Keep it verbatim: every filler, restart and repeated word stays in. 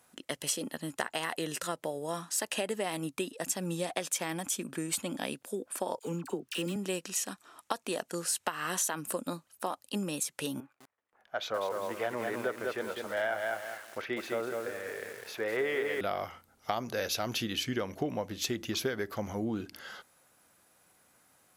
af patienterne, der er ældre borgere, så kan det være en idé at tage mere alternative løsninger i brug for at undgå genindlæggelser og derved spare samfundet for en masse penge. Altså, vi kan have nogle ældre patienter, som er måske så øh, svage eller ramt af samtidig sygdom, komorbiditet, de er svært ved at komme herud.